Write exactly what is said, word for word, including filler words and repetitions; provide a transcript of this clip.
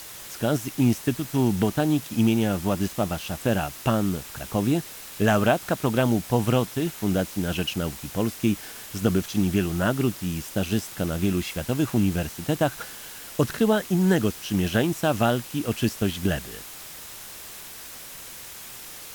z Instytutu Botaniki imienia Władysława Schaffera Pan w Krakowie, laureatka programu Powroty Fundacji na Rzecz Nauki Polskiej, zdobywczyni wielu nagród i stażystka na wielu światowych uniwersytetach, odkryła innego sprzymierzeńca walki o czystość gleby.